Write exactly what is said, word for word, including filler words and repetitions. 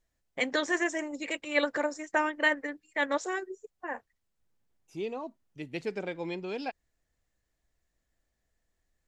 Entonces eso significa que ya los carros sí estaban grandes. Mira, no sabía. Sí, ¿no? De, de hecho, te recomiendo verla.